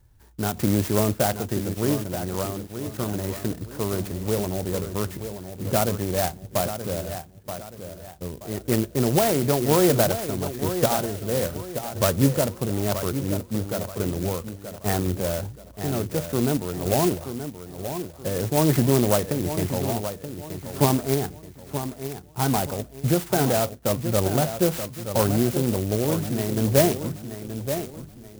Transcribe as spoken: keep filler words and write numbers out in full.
not to use your own faculties of reason and your own determination and courage and will and all the other virtues. You've got to do that. But uh, in, in a way, don't worry about it so much because God is there. But you've got to put in the effort and you, you've got to put in the work. And, uh, you know, just remember, in the long run, uh, as long as you're doing the right thing, you can't go wrong. From Anne. From Anne. Hi, Michael. Just found out that the, the leftists are using the Lord's name in vain.